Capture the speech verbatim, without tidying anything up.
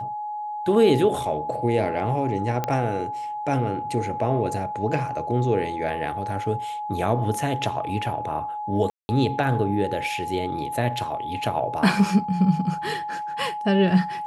对，就好亏啊。然后人家办办了，就是帮我在补卡的工作人员，然后他说你要不再找一找吧，我给你半个月的时间，你再找一找吧。他是